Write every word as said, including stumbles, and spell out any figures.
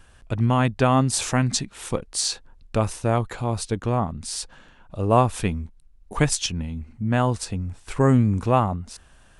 At my dance-frantic foot doth thou cast a glance, a laughing, questioning, melting, thrown glance?